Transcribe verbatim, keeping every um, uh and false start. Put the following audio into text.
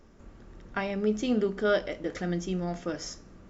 I am meeting Luca at the Clementi Mall first